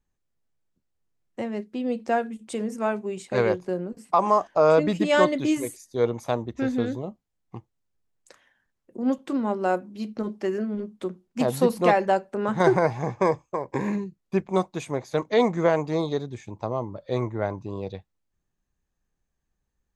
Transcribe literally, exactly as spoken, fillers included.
Evet, bir miktar bütçemiz var bu işe Evet. ayırdığımız. Ama e, bir Çünkü dipnot yani düşmek biz istiyorum, sen bitir hı hı, sözünü. Hı. unuttum valla, dipnot dedin unuttum. Dip Ha, sos dipnot geldi aklıma. dipnot düşmek istiyorum. En güvendiğin yeri düşün, tamam mı? En güvendiğin yeri.